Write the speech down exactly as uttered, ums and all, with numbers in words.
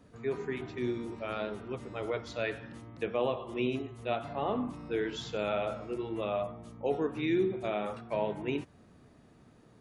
feel free to uh, look at my website, develop lean dot com. There's uh, a little uh, overview uh, called Lean